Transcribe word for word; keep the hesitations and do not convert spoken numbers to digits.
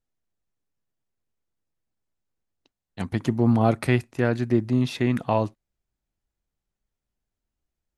Yani peki bu marka ihtiyacı dediğin şeyin alt